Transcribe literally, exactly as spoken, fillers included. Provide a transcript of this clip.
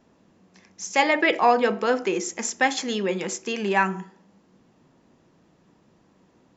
Celebrate all your birthdays, especially when you're still young.